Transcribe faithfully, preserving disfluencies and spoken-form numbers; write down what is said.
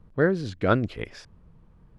Where is his gun case?